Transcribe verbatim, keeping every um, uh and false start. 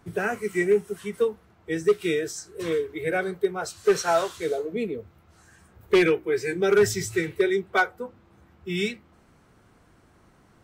La ventaja que tiene un poquito es de que es eh, ligeramente más pesado que el aluminio, pero pues es más resistente al impacto y